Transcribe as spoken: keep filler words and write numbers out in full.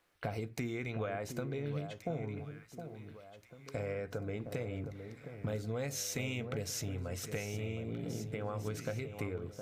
Carreteira em Goiás também a gente come. É, também tem. Mas não é sempre assim, mas tem, tem um arroz carreteiro.